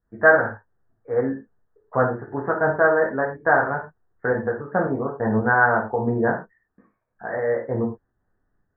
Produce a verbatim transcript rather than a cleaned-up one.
guitarra. Él, cuando se puso a cantar la, la guitarra frente a sus amigos en una comida, eh, en un